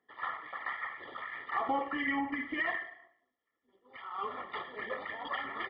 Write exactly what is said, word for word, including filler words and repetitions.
Apa tu you fikir?